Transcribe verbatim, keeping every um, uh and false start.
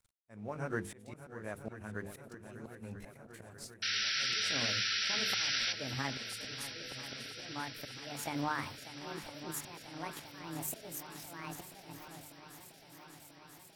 and one hundred fifty-four F one hundred fifty-one lightning tracks. Additionally, twenty-five plug-in hybrid streets earmarked for D S N Y, and electrifying the city's specialized